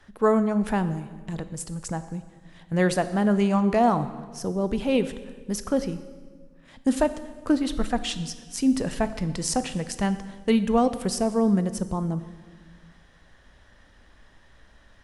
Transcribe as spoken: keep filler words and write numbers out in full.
Grown young family, added Mister McSnapley. And there's that mannerly young gal, so well behaved, Miss Clitty. In fact, Clitty's perfections seemed to affect him to such an extent that he dwelt for several minutes upon them.